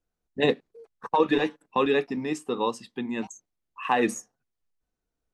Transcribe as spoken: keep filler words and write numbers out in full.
Nee, hau direkt, hau direkt die nächste raus. Ich bin jetzt heiß.